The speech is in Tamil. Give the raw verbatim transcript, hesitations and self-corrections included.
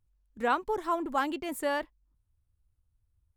ராம்பூர் ஹவுண்ட் வாங்கிட்டேன் சார்.